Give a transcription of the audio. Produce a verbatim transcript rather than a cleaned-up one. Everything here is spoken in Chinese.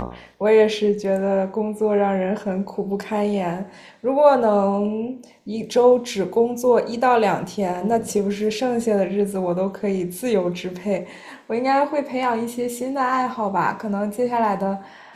我也是觉得工作让人很苦不堪言。如果能一周只工作一到两天，那岂不是剩下的日子我都可以自由支配？我应该会培养一些新的爱好吧，可能接下来的